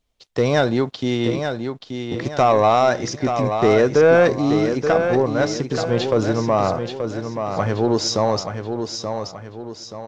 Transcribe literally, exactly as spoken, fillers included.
Tem ali o que tem ali o que, o que tá lá escrito tá em pedra lá, e, e acabou, não é simplesmente fazendo uma, fazendo uma, uma revolução, uma revolução, uma revolução.